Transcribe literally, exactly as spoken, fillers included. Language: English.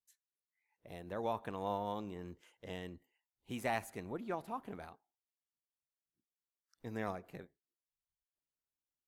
And they're walking along, and and he's asking, what are y'all talking about? And they're like,